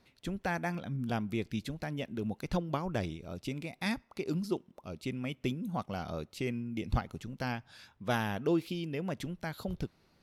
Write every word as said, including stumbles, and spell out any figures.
Chúng ta đang làm, làm việc thì chúng ta nhận được một cái thông báo đẩy ở trên cái app, cái ứng dụng ở trên máy tính hoặc là ở trên điện thoại của chúng ta. Và đôi khi nếu mà chúng ta không thực